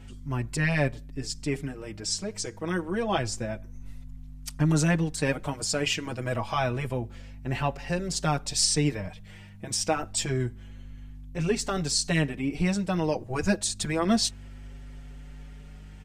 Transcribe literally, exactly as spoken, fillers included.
my dad is definitely dyslexic, when I realized that and was able to have a conversation with him at a higher level and help him start to see that and start to at least understand it. He, he hasn't done a lot with it, to be honest.